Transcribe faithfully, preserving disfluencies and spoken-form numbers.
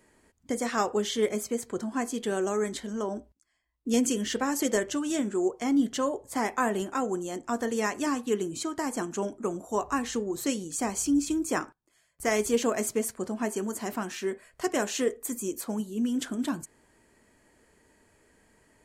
大家好，我是 S B S 普通话记者 Lauren 陈龙。年仅十八岁的周燕如 Annie 周在二零二五年澳大利亚亚裔领袖大奖中荣获二十五岁以下新星奖。在接受 S B S 普通话节目采访时，他表示自己从移民成长